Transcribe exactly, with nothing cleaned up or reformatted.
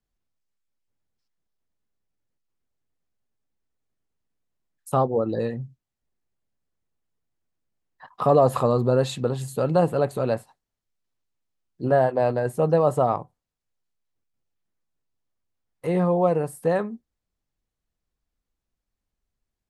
صعب ولا ايه؟ خلاص خلاص، بلاش بلاش السؤال ده، هسألك سؤال اسهل. لا لا لا، السؤال ده يبقى صعب. ايه هو الرسام